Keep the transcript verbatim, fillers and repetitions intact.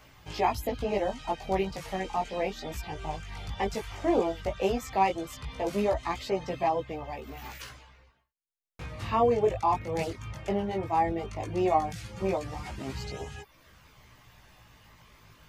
just the theater according to current operations tempo, and to prove the A C E guidance that we are actually developing right now. How we would operate in an environment that we are, we are not used to.